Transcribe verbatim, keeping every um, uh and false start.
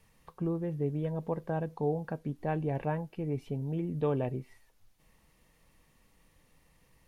Los clubes debían aportar con un capital de arranque de cien mil dólares.